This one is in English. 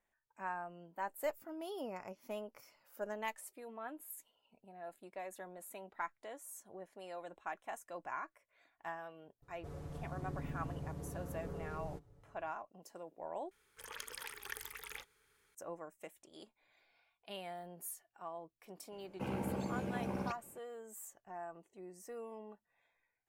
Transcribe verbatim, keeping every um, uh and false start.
um, that's it for me. I think for the next few months, you know, if you guys are missing practice with me over the podcast, go back. Um, I can't remember how many episodes I've now put out into the world. It's over fifty. And I'll continue to do some online classes um, through Zoom.